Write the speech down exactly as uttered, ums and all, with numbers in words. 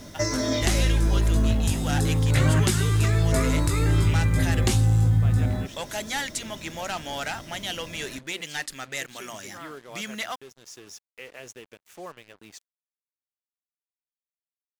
Daeru woto gigiwa e kind chuodho gi ruodhe mag Karbi. Ok anyal timo gimoro amora manyalo miyo ibed ng'at maber moloya. Bimne businesses as they've been forming at least